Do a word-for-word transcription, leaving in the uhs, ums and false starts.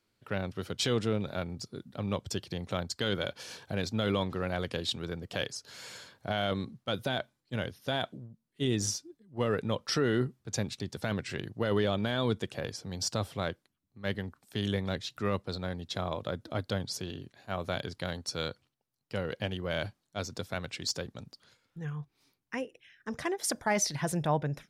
background with her children, and I'm not particularly inclined to go there. And it's no longer an allegation within the case. Um, but that, you know, that is, were it not true, potentially defamatory. Where we are now with the case, I mean, stuff like Meghan feeling like she grew up as an only child, I, I don't see how that is going to go anywhere as a defamatory statement. No. I, I'm kind of surprised it hasn't all been th-